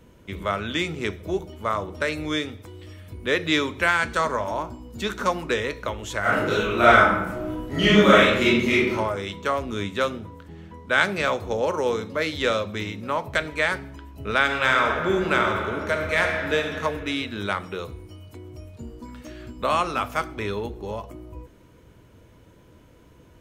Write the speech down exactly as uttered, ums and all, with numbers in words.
và Liên Hiệp Quốc vào Tây Nguyên để điều tra cho rõ, chứ không để Cộng sản tự làm. Như vậy thì thiệt thòi cho người dân. Đã nghèo khổ rồi bây giờ bị nó canh gác, làng nào buôn nào cũng canh gác nên không đi làm được. Đó là phát biểu của